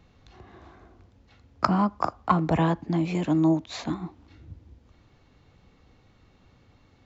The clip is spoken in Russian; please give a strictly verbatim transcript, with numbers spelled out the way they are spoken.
как обратно вернуться